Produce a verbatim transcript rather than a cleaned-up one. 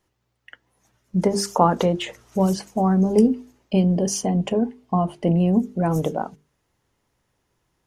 This cottage was formerly in the centre of the new roundabout.